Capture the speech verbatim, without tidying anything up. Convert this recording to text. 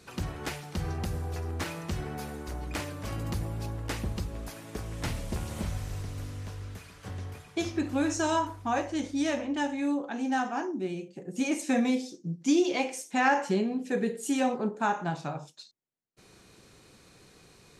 Ich begrüße heute hier im Interview Alina Wannweg. Sie ist für mich die Expertin für Beziehung und Partnerschaft.